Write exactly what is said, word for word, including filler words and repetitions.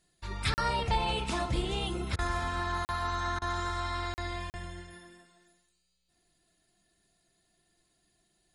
台北调频台。